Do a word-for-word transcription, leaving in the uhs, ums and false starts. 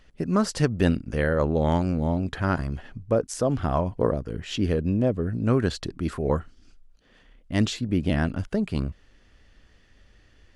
It must have been there a long, long time, but somehow or other she had never noticed it before. And she began a-thinking.